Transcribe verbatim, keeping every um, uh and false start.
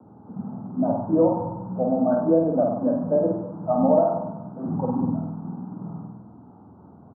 nació como María de las Mercedes Zamora en Colima.